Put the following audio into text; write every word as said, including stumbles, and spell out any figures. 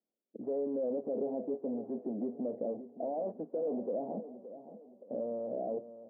زي ان مثلا ريحه لسه ما نزلتش في جسمك او او معرفش السبب بصراحه، او